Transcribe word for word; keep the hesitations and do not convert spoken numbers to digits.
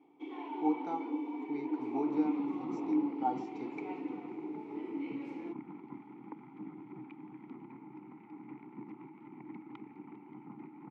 Otah, Kueh Kemboja, and Steamed Rice Cake.